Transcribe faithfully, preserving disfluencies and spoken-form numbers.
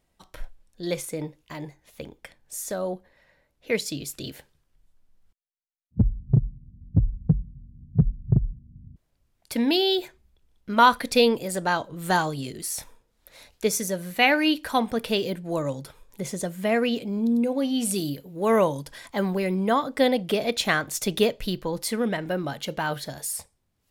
up, listen, and think. So here's to you, Steve. To me, marketing is about values. This is a very complicated world. This is a very noisy world, and we're not going to get a chance to get people to remember much about us.